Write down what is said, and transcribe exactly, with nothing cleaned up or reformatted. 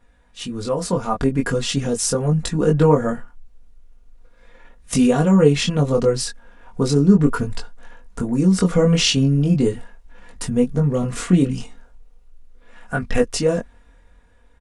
She was also happy because she had someone to adore her. The adoration of others was a lubricant the wheels of her machine needed to make them run freely. And Petya